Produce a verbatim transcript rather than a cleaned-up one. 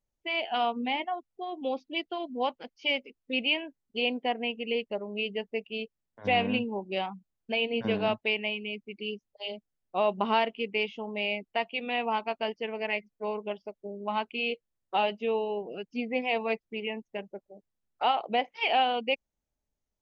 से अ, मैं ना उसको मोस्टली तो बहुत अच्छे एक्सपीरियंस गेन करने के लिए करूंगी, जैसे कि हम्म। ट्रैवलिंग हो गया, नई नई जगह हम्म। पे, नई नई सिटीज में और बाहर के देशों में, ताकि मैं वहाँ का कल्चर वगैरह एक्सप्लोर कर सकूं, वहाँ की अ, जो चीजें हैं वो एक्सपीरियंस कर सकूं। अ, वैसे अ,